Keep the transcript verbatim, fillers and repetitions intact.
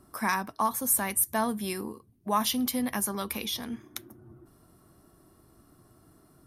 Crabb also cites Bellevue, Washington as a location.